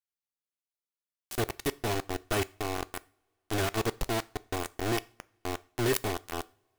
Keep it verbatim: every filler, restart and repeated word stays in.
like uh, you know other parts of myth, myth